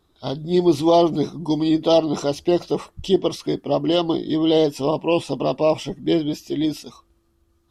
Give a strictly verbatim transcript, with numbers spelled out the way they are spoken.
Одним из важных гуманитарных аспектов кипрской проблемы является вопрос о пропавших без вести лицах.